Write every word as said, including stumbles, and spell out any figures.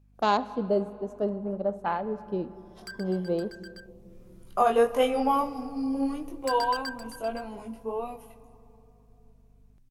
parte das, das coisas engraçadas que tu viveste? Olha, eu tenho uma muito boa, uma história muito boa.